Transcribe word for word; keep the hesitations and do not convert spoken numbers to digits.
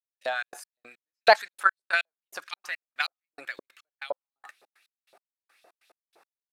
Uh, it's actually the first uh, piece of content about that we put out.